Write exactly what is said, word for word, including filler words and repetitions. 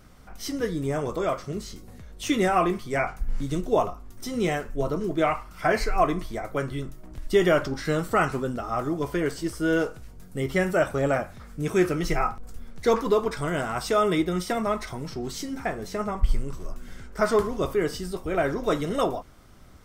新的一年我都要重启。去年奥林匹亚已经过了，今年我的目标还是奥林匹亚冠军。接着主持人 Frank 问的啊，如果菲尔西斯哪天再回来，你会怎么想？这不得不承认啊，肖恩雷登相当成熟，心态呢相当平和。他说，如果菲尔西斯回来，如果赢了我，